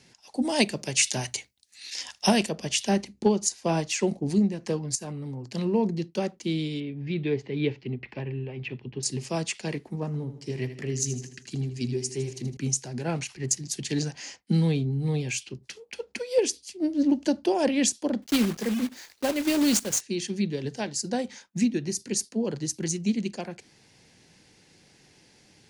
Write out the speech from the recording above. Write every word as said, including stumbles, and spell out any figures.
Acum ai capacitate. Ai capacitate, poți face și un cuvânt de-a tău înseamnă mult. În loc de toate video astea ieftine pe care le-ai început tu să le faci, care cumva nu te reprezintă pe tine video astea ieftine pe Instagram și pe rețele socializare, nu-i, nu ești tu. Tu, tu. tu ești luptătoare, ești sportiv, trebuie la nivelul ăsta să fie și videoele tale, să dai video despre sport, despre zidire de caracter.